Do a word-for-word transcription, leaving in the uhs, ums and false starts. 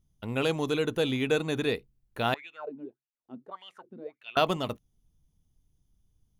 തങ്ങളെ മുതലെടുത്ത ലീഡറിനെതിരെ കായിക താരങ്ങൾ അക്രമാസക്തരായി കലാപം നടത്തി.